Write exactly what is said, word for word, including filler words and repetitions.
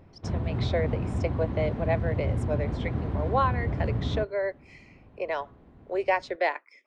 to make sure that you stick with it, whatever it is, whether it's drinking more water, cutting sugar, you know, we got your back.